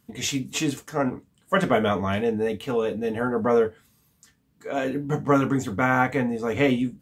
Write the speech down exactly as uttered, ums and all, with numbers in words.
because she she's confronted by Mountain Lion, and they kill it, and then her and her brother, uh, her brother brings her back, and he's like, hey, you